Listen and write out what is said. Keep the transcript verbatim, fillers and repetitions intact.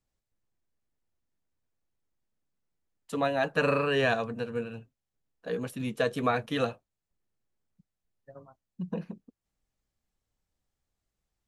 Cuma nganter ya bener-bener. Tapi mesti dicaci maki lah.